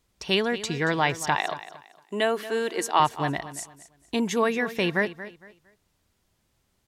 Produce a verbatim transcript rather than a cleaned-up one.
Tailored to your lifestyle. No food is off limits. Enjoy your favorite